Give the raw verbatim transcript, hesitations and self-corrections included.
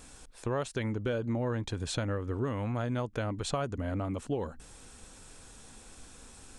Thrusting the bed more into the center of the room, I knelt down beside the man on the floor.